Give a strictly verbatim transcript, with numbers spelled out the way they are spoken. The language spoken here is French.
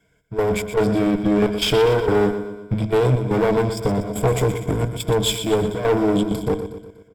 Ben, tu passes de, de Herschel, euh, Glenn, ou alors même si t'es un enfant, tu vois, tu peux même t'identifier à Karl ou aux autres.